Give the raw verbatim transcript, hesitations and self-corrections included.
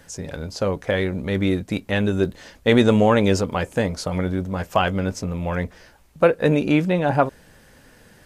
And it's okay, maybe at the end of the, maybe the morning isn't my thing, so I'm going to do my five minutes in the morning. But in the evening I have